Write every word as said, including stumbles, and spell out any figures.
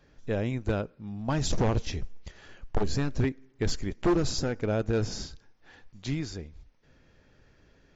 é ainda mais forte, pois entre Escrituras Sagradas dizem: